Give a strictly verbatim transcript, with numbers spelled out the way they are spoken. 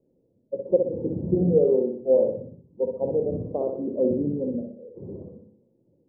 except a sixteen-year-old boy, were Communist Party or Union members.